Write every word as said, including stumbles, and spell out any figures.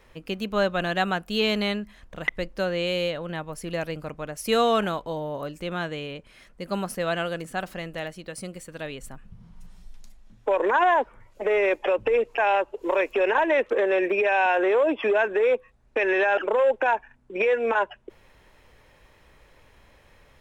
¿Qué tipo de panorama tienen respecto de una posible reincorporación o, o el tema de, de cómo se van a organizar frente a la situación que se atraviesa? Jornadas de protestas regionales en el día de hoy, ciudad de General Roca, Viedma.